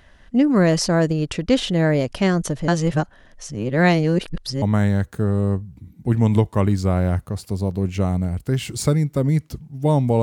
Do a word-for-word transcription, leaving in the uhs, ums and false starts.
Numerous are the traditionary accounts of his, amelyek uh, úgymond lokalizálják azt az adott zsánert. És szerintem itt van valami